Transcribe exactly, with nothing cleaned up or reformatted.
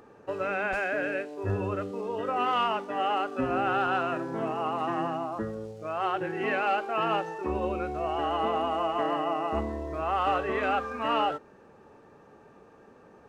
Purpurata terra, cad vieta sulda, cad iasma